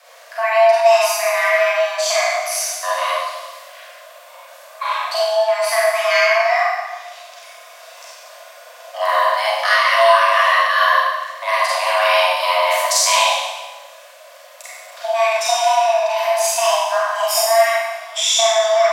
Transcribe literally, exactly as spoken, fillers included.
According to this, we're not having insurance. Okay. Do you know something I don't know? No, but I know we're gonna, uh, we're gonna take it away in a different state. You're gonna take it in a different state? Well, it's not showing up.